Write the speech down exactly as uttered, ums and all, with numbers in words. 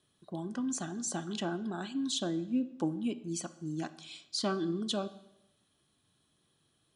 廣東省省長馬興瑞於本月二十二日上午在